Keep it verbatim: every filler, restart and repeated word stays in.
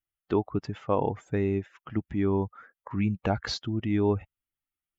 DokuTV, Fave, Clubio, Green Duck Studio,